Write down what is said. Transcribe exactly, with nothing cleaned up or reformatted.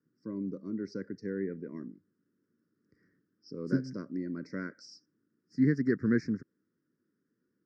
from the Undersecretary of the Army. So that stopped me in my tracks. So you have to get permission from